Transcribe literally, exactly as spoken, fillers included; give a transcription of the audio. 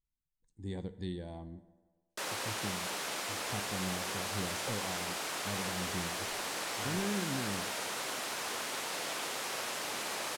the other the um, Captain America who I so I I don't want to do.